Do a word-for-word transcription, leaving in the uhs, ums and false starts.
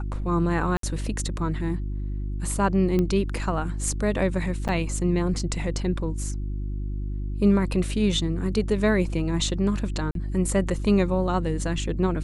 while my eyes were fixed upon her. A sudden and deep colour spread over her face and mounted to her temples. In my confusion, I did the very thing I should not have done, and said the thing of all others I should not have